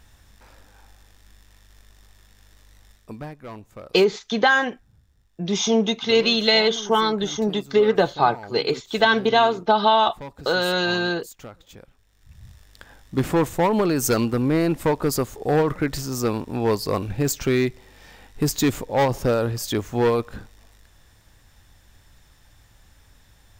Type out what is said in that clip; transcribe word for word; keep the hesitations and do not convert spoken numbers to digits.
Eskiden düşündükleriyle şu an düşündükleri de farklı. Eskiden biraz daha e, Before formalism, the main focus of all criticism was on history, history of author, history of work.